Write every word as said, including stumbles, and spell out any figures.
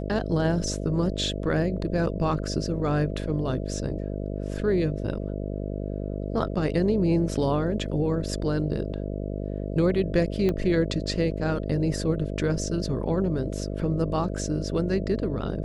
At last, the much bragged about boxes arrived from Leipzig, three of them. Not by any means large or splendid, nor did Becky appear to take out any sort of dresses or ornaments from the boxes when they did arrive.